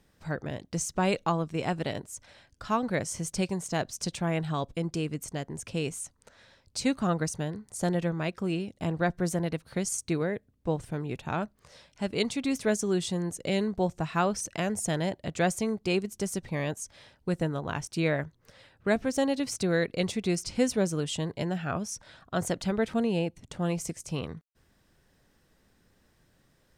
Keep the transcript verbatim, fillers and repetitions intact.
Department. Despite all of the evidence, Congress has taken steps to try and help in David Snedden's case. Two congressmen, Senator Mike Lee and Representative Chris Stewart, both from Utah, have introduced resolutions in both the House and Senate addressing David's disappearance within the last year. Representative Stewart introduced his resolution in the House on September twenty-eighth, twenty sixteen.